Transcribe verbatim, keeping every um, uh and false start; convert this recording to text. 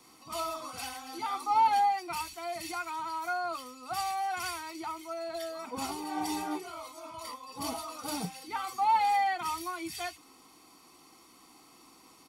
Yambo,